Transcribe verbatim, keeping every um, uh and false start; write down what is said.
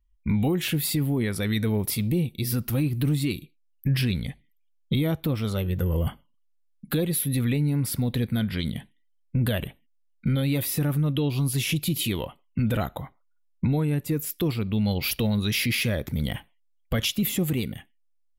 Больше всего я завидовал тебе из-за твоих друзей, Джинни. Я тоже завидовала. Гарри с удивлением смотрит на Джинни. Гарри. Но я все равно должен защитить его, Драко. Мой отец тоже думал, что он защищает меня. Почти все время.